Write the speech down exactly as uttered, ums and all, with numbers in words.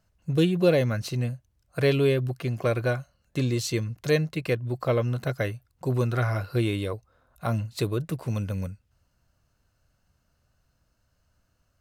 बै बोराइ मानसिनो रेलवे बुकिं क्लार्कआ दिल्लीसिम ट्रेन टिकेट बुक खालामनो थाखाय गुबुन राहा होयैयाव आं जोबोद दुखु मोनदोंमोन।